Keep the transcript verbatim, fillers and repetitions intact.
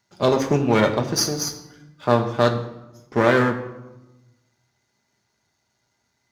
all of whom were officers, have had prior